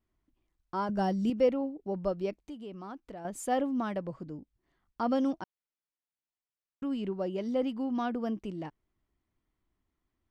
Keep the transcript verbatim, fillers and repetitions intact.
ಆಗ ಲಿಬೆರೊ ಒಬ್ಬ ವ್ಯಕ್ತಿಗೆ ಮಾತ್ರ ಸರ್ವ್ ಮಾಡಬಹುದು, ಅವನು ಇರುವ ಎಲ್ಲರಿಗೂ ಮಾಡುವಂತಿಲ್ಲ.